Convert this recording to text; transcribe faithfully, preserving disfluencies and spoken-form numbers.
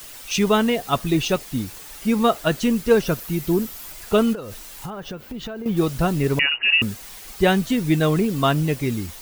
शिवाने आपली शक्ती किंवा अचिंत्य शक्तीतून स्कंद हा शक्तिशाली योद्धा निर्माण करून त्यांची विनवणी मान्य केली.